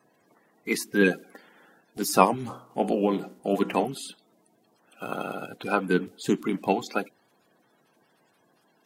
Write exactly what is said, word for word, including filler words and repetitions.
is the the sum of all overtones, uh, to have them superimposed like